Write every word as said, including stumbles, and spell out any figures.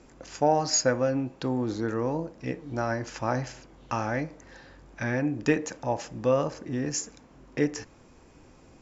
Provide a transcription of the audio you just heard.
four seven two Zero eight nine five I and Date of birth IS eight